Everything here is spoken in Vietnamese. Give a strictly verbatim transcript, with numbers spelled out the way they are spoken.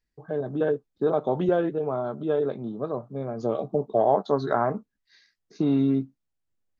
hay là bê a, thế là có bê a nhưng mà bê a lại nghỉ mất rồi nên là giờ cũng không có cho dự án. Thì